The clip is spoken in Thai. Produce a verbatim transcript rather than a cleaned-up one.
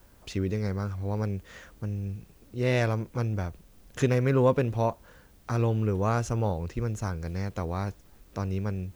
ชีวิตยังไงบ้างครับเพราะว่ามันมันแย่แล้วมันแบบคือในไม่รู้ว่าเป็นเพราะอารมณ์หรือว่าสมองที่มันสั่งกันแน่แต่ว่าตอนนี้มัน